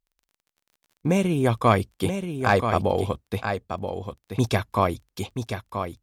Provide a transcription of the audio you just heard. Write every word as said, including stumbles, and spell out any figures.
Meri ja kaikki, Meri ja äippä kaikki, vouhotti. Äippä vouhotti. Mikä kaikki, mikä kaikki.